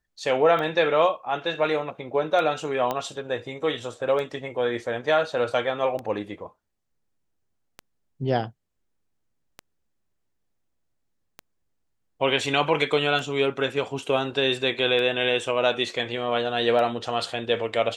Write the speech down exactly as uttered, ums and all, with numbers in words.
Seguramente, bro, antes valía uno cincuenta, le han subido a uno setenta y cinco y esos cero coma veinticinco de diferencia se lo está quedando algún político. Ya. Porque si no, ¿por qué coño le han subido el precio justo antes de que le den el eso gratis que encima vayan a llevar a mucha más gente? Porque ahora